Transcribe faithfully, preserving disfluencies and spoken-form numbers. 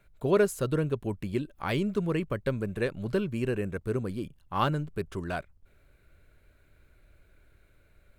Chorus சதுரங்க போட்டியில் ஐந்து முறை பட்டம் வென்ற முதல் வீரர் என்ற பெருமையை ஆனந்த் பெற்றுள்ளார்.